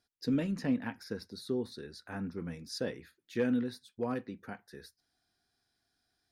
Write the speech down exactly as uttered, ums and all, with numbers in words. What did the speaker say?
To maintain access to sources and remain safe, journalists widely practiced